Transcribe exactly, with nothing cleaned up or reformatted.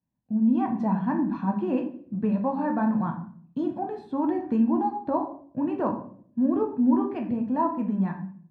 ᱩᱱᱤᱭᱟᱜ ᱡᱟᱦᱟᱱ ᱵᱷᱟᱜᱮ ᱵᱮᱵᱚᱦᱟᱨ ᱵᱟᱹᱱᱩᱜᱼᱟ ᱾ ᱤᱧ ᱩᱱᱤ ᱥᱩᱨ ᱨᱮ ᱛᱤᱸᱜᱩᱱ ᱚᱠᱛᱚ ᱩᱱᱤ ᱫᱚ ᱢᱩᱨᱩᱠ ᱢᱩᱨᱩᱠᱮ ᱰᱷᱮᱠᱞᱟᱣ ᱠᱤᱫᱤᱧᱟ ᱾